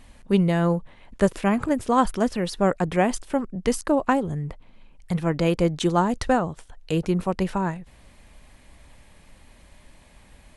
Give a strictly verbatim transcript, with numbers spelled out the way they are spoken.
We know that Franklin's last letters were addressed from Disko Island and were dated July twelfth, eighteen forty-five.